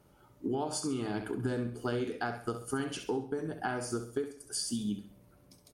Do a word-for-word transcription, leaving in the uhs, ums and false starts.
Wozniak then played at the French Open as the fifth seed.